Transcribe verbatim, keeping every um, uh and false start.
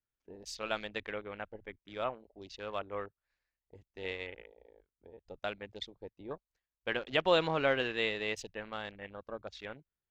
eh, solamente creo que una perspectiva, un juicio de valor este, eh, totalmente subjetivo. Pero ya podemos hablar de, de- de ese tema en, en otra ocasión.